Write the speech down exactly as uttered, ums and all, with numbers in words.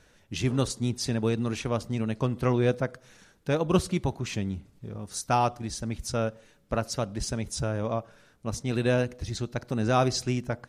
živnostníci nebo jednoduše vás nikdo nekontroluje, tak to je obrovský pokušení. Jo? Vstát, když se mi chce, pracovat, když se mi chce. Jo? A vlastně lidé, kteří jsou takto nezávislí, tak